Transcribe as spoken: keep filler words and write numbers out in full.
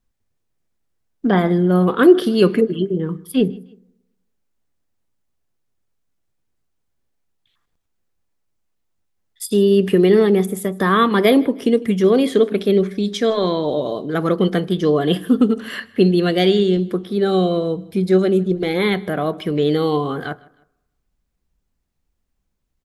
Bello, anch'io più o meno, sì. Sì, più o meno nella mia stessa età, magari un pochino più giovani, solo perché in ufficio lavoro con tanti giovani, quindi magari un pochino più giovani di me, però più o meno